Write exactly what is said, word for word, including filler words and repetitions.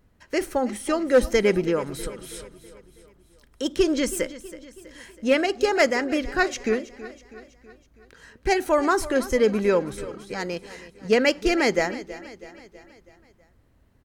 ve fonksiyon gösterebiliyor musunuz? İkincisi, yemek yemeden birkaç gün performans gösterebiliyor musunuz? Yani yemek yemeden